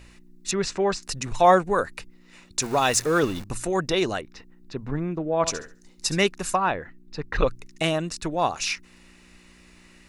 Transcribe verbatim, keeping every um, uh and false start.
She was forced to do hard work, to rise early before daylight, to bring the water, to make the fire, to cook, and to wash.